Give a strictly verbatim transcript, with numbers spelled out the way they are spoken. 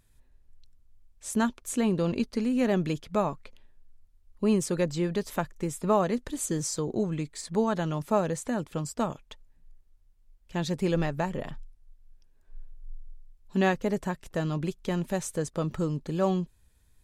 Snabbt slängde hon ytterligare en blick bak och insåg att ljudet faktiskt varit precis så olycksbådande hon föreställt från start. Kanske till och med värre. Hon ökade takten och blicken fästes på en punkt långt